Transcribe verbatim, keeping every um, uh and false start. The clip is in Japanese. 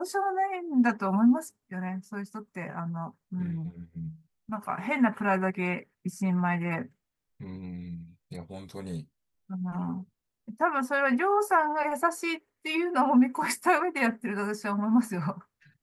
しょうがないんだと思いますよね。そういう人って、あの、ううん、ん。うん、なんか変なプライドだけ一人前で、うん。うん。いや、本当に。あの、多分それはりょうさんが優しいっていうのを見越した上でやってると私は思いますよ。